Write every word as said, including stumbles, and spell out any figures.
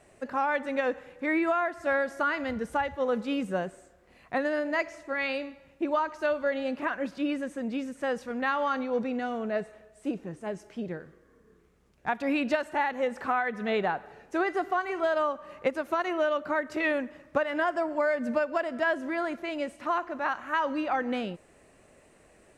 the cards and go, here you are, sir, Simon, disciple of Jesus. And then in the next frame, he walks over and he encounters Jesus, and Jesus says, from now on you will be known as Cephas, as Peter, after he just had his cards made up. So it's a funny little, it's a funny little cartoon, but in other words, but what it does really thing is talk about how we are named.